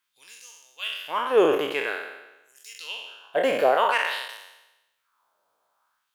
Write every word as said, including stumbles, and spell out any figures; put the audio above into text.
ᱩᱱᱤ ᱫᱚ mobile phone ᱨᱮ ᱩᱞᱴᱤ ᱠᱮᱫᱟ᱾ ᱩᱞᱴᱤ ᱫᱚ ᱟᱹᱰᱤ ᱜᱟᱲᱚ ᱜᱮ ᱛᱟᱦᱮᱸ ᱠᱟᱱᱟ᱾